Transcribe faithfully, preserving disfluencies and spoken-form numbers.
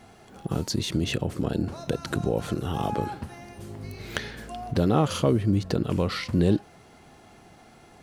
als ich mich auf mein Bett geworfen habe. Danach habe ich mich dann aber schnell